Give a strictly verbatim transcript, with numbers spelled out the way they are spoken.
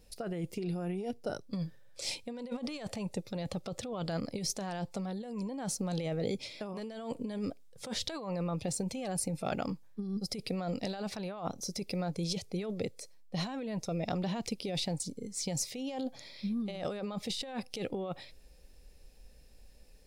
dig tillhörigheten. Mm. Ja, men det var det jag tänkte på när jag tappade tråden. Just det här att de här lögnerna som man lever i. Ja. När, när, de, när första gången man presenteras inför dem mm. så tycker man, eller i alla fall jag, så tycker man att det är jättejobbigt. Det här vill jag inte vara med om. Det här tycker jag känns, känns fel. Mm. Eh, och man försöker att